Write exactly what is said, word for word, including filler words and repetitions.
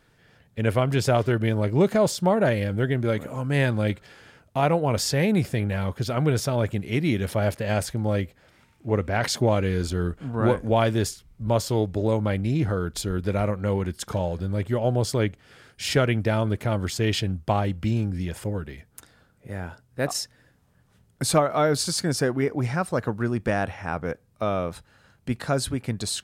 And if I'm just out there being like, look how smart I am, they're going to be like, oh man, like, I don't want to say anything now because I'm going to sound like an idiot if I have to ask them like what a back squat is or right. what, why this muscle below my knee hurts or that I don't know what it's called. And like, you're almost like shutting down the conversation by being the authority. Yeah. That's, so I was just going to say, we, we have like a really bad habit of, because we can, dis-